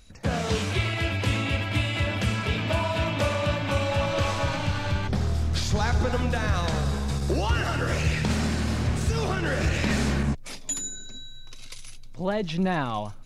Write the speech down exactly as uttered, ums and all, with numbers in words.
Slapping them down. one hundred. two hundred. Pledge now.